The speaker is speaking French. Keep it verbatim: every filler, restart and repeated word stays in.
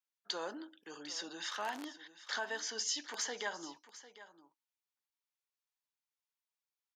Automne, le ruisseau de Fragnes traverse aussi Pourçay-Garneau.